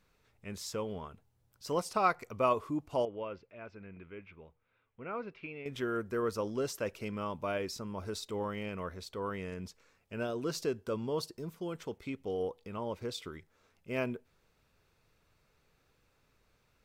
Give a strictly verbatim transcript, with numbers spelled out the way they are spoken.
and so on. So let's talk about who Paul was as an individual. When I was a teenager, there was a list that came out by some historian or historians, and it listed the most influential people in all of history. And